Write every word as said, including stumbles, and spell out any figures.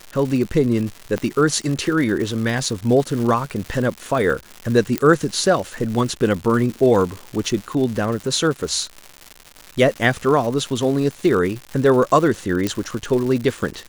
held the opinion that the Earth's interior is a mass of molten rock and pent-up fire, and that the Earth itself had once been a burning orb which had cooled down at the surface. Yet, after all, this was only a theory, and there were other theories which were totally different.